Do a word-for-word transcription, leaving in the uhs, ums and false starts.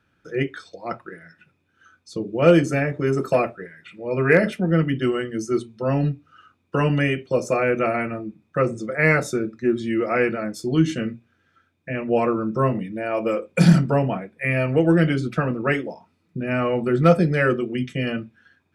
A clock reaction. So what exactly is a clock reaction? Well, the reaction we're going to be doing is this brom, bromate plus iodine in the presence of acid gives you iodine solution and water and bromine. Now the bromide. And what we're going to do is determine the rate law. Now there's nothing there that we can